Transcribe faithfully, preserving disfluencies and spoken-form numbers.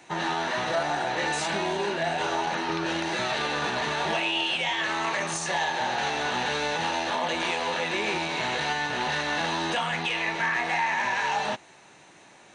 Riding school out, way down inside, on the Unity. Don't give me my love.